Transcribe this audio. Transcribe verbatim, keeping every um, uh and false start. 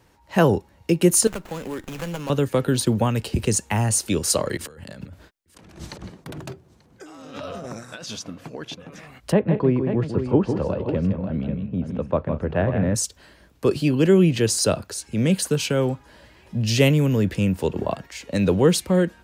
Hell, it gets to the point where even the motherfuckers who want to kick his ass feel sorry for him. Uh, that's just unfortunate. Technically, Technically we're supposed, supposed to like him. him. I mean, he's the fucking protagonist. But he literally just sucks. He makes the show genuinely painful to watch. And the worst part